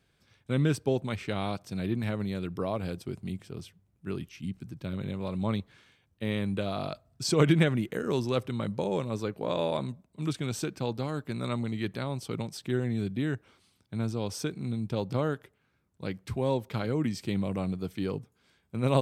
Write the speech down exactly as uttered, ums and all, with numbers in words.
And I missed both my shots, and I didn't have any other broadheads with me because I was really cheap at the time. I didn't have a lot of money. And uh, so I didn't have any arrows left in my bow, and I was like, well, I'm I'm just going to sit till dark, and then I'm going to get down so I don't scare any of the deer. And as I was sitting until dark, like twelve coyotes came out onto the field. And then all